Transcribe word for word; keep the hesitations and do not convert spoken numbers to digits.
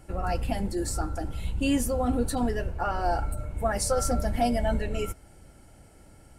when I can do something. He's the one who told me that uh, when I saw something hanging underneath